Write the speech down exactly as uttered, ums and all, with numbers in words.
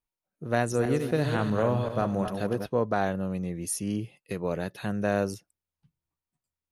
وظایف همراه و مرتبط با برنامه‌نویسی عبارتند از